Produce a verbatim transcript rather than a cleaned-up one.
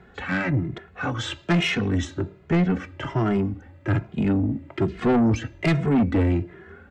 And how special is the bit of time that you devote every day